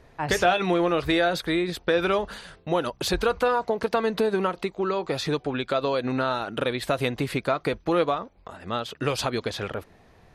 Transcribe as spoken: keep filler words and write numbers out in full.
¿Qué tal? Muy buenos días, Cris, Pedro. Bueno, se trata concretamente de un artículo que ha sido publicado en una revista científica que prueba, además, lo sabio que es el refugio.